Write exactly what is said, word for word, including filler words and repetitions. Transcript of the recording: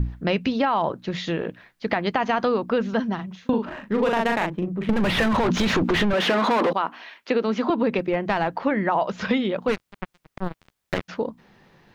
没必要就是就感觉大家都有各自的难处，如果大家感情不是那么深厚，基础不是那么深厚的话，这个东西会不会给别人带来困扰，所以也会没错。